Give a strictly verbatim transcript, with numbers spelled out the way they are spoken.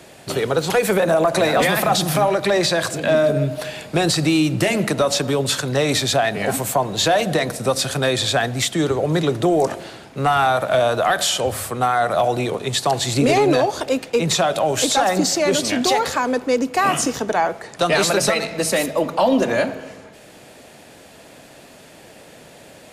Maar dat is nog even wennen, Laclais. Als mevrouw, mevrouw Laclais zegt... Um, mensen die denken dat ze bij ons genezen zijn... Ja. of waarvan zij denkt dat ze genezen zijn... die sturen we onmiddellijk door naar uh, de arts... of naar al die instanties die er in, nog, ik, ik, in Zuidoost ik zijn. Ik adviseer dus, dat ze ja. doorgaan met medicatiegebruik. Dan ja, is maar er, zijn, er zijn ook andere...